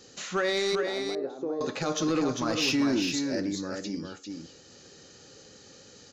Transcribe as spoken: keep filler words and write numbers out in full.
Afraid I might have soiled the couch a little with my shoes, Eddie Murphy.